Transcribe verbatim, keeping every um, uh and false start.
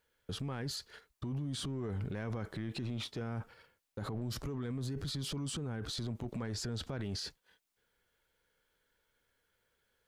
Mas tudo isso leva a crer que a gente está tá com alguns problemas e é preciso solucionar, é preciso um pouco mais de transparência.